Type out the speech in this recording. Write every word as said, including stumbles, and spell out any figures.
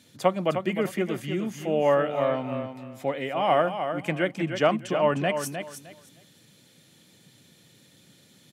Talking about Talking bigger about field of view for um, for A R, we can directly, we can directly jump to our next. Our next